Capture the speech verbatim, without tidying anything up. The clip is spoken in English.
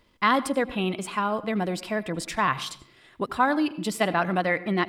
Add to their pain is how their mother's character was trashed. What Carly just said about her mother in that